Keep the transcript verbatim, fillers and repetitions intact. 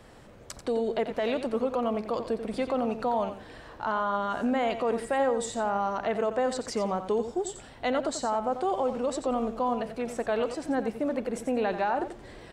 του επιτελείου του Υπουργείου, Οικονομικό, του Υπουργείου Οικονομικών α, με κορυφαίους α, Ευρωπαίους αξιωματούχους, ενώ το Σάββατο ο Υπουργός Οικονομικών ευκλήθηκε καλότητα να συναντηθεί με την Κριστίν Λαγκάρντ,